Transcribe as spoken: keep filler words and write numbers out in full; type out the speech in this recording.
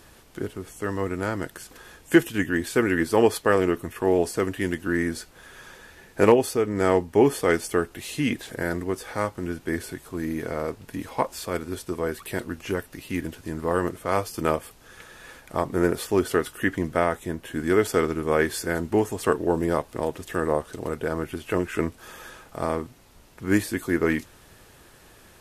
bit of thermodynamics. fifty degrees, seventy degrees, almost spiraling to a control, seventeen degrees. And all of a sudden now both sides start to heat, and what's happened is basically uh, the hot side of this device can't reject the heat into the environment fast enough, um, and then it slowly starts creeping back into the other side of the device, and both will start warming up. And I'll just turn it off because I don't want to damage this junction. Uh, basically though, you